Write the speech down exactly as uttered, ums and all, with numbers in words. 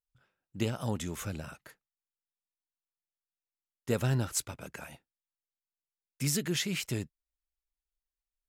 Der Audioverlag. Der Weihnachtspapagei. Diese Geschichte,